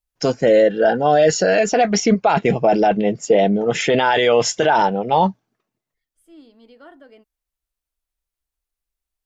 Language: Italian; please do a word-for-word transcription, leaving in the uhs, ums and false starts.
Terra, no? E sa- sarebbe simpatico parlarne insieme, uno scenario strano, no? Sì, mi ricordo che